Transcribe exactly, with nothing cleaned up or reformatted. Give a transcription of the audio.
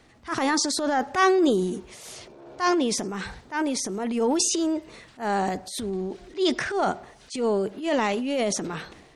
他好像是说的，当你当你什么当你什么留心，呃主立刻就越来越什么